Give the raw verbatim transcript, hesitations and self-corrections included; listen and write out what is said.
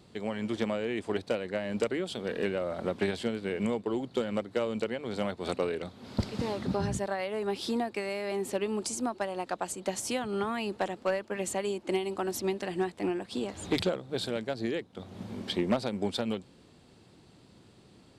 Como la industria maderera y forestal acá en Entre Ríos, la, la apreciación de nuevo producto en el mercado entrerriano que se llama Expoaserradero. Este Expoaserradero imagino que deben servir muchísimo para la capacitación, ¿no? Y para poder progresar y tener en conocimiento las nuevas tecnologías. Y claro, es el alcance directo, sí, más impulsando el